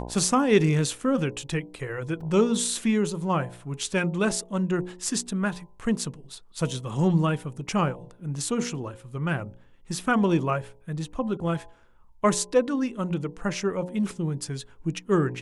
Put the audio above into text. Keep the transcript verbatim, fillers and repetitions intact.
Society has further to take care that those spheres of life which stand less under systematic principles, such as the home life of the child and the social life of the man, his family life and his public life, are steadily under the pressure of influences which urge